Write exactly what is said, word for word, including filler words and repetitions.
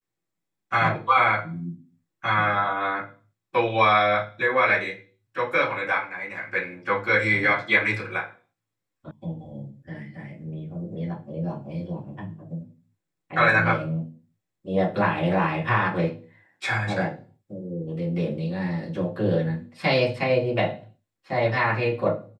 อ่าหรือว่าอ่าตัวเรียกว่าอะไรดีโจ๊กเกอร์ของ The Dark Knight เนี่ยเป็นโจ๊กเกอร์ที่ยอดเยี่ยมที่สุดละโอ้โหใช่ใช่มันมีเขามีหลายหลายหลายอันการแสดงอะไรนะครับมีแบบหลายหลายภาคเลยใช่ใช่ถ้าแบบเออเด่นเด่นนี่ก็โจ๊กเกอร์นะใช่ใช่ที่แบบใช่ภาคที่กด